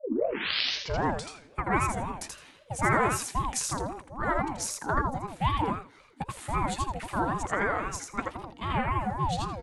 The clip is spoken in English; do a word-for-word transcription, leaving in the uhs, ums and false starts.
Stuart, the president, is always fixed on one scolded figure that flashed before his eyes like an arrow vision.